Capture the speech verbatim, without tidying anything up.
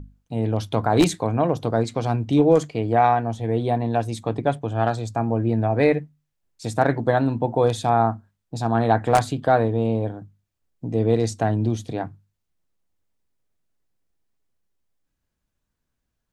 eh, los tocadiscos, ¿no? Los tocadiscos antiguos que ya no se veían en las discotecas, pues ahora se están volviendo a ver. Se está recuperando un poco esa, esa manera clásica de ver, de ver esta industria.